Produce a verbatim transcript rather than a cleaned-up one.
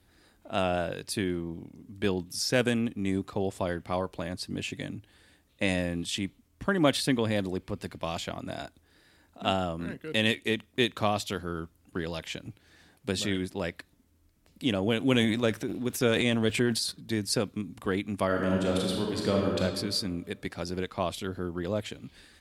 uh, to build seven new coal-fired power plants in Michigan, and she pretty much single-handedly put the kibosh on that. Um, right, and it, it, it cost her her re-election. But right. she was like, you know, when when like the, with uh, Ann Richards did some great environmental justice work as governor of Texas, and it, because of it, it cost her her re-election.